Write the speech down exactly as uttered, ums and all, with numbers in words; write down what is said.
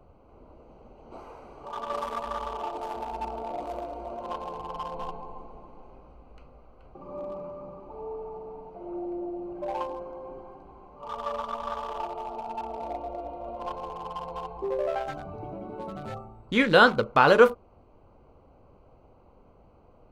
You learned the Ballad of